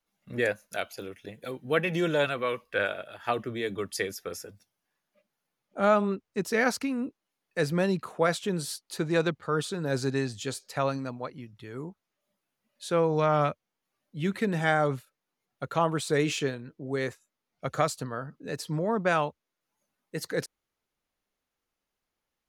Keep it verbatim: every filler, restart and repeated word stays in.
Yes, absolutely. Uh, what did you learn about uh, how to be a good salesperson? Um, it's asking as many questions to the other person as it is just telling them what you do. So, uh, you can have a conversation with a customer. It's more about it's it's